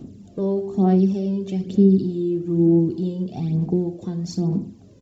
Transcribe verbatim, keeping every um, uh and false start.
Tô Khoi Heng Jackie Yi Ru Ying and Goh Guan Song